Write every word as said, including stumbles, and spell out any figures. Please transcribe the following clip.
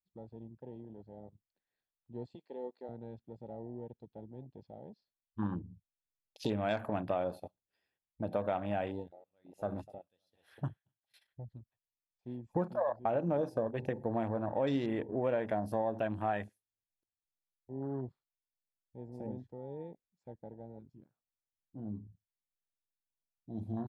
Va a ser increíble, o sea, yo sí creo que van a desplazar a Uber totalmente, ¿sabes? Mm. Sí, me habías comentado eso. Me toca a mí ahí revisar mi estrategia. Sí, sí, Justo sí, yo sí. hablando de eso, viste cómo es, bueno, hoy Uber alcanzó all time high. Uf, es Sí. momento de sacar ganancia. Mm. Ujú.